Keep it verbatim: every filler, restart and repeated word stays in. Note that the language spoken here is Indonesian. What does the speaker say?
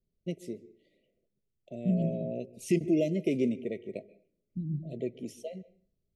Baik sih. Uh, hmm. Simpulannya kayak gini kira-kira. Hmm. Ada kisah